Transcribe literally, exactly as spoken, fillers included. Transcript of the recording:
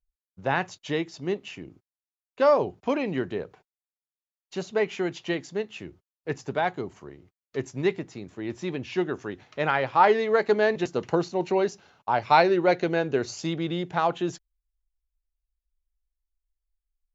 That's Jake's Mint Chew. Go, put in your dip. Just make sure it's Jake's Mint Chew. It's tobacco-free. It's nicotine-free. It's even sugar-free. And I highly recommend, just a personal choice, I highly recommend their C B D pouches.